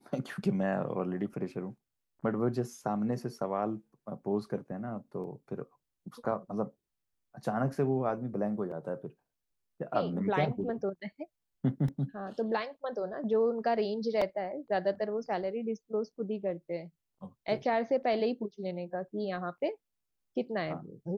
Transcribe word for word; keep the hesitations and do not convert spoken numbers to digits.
क्योंकि मैं already fresher हूँ। बट वो जब सामने से सवाल पोज करते हैं ना, तो फिर उसका मतलब अचानक से वो आदमी ब्लैंक हो जाता है फिर कि अब नहीं, मैं क्या ब्लैंक बोलूं। मत होना है। हाँ, तो ब्लैंक मत होना, जो उनका रेंज रहता है ज्यादातर वो सैलरी डिस्क्लोज खुद ही करते हैं। ओके। एचआर से पहले ही पूछ लेने का कि यहाँ पे कितना है। हाँ।